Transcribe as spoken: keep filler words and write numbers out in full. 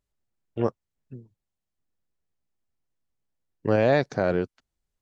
Não é, cara.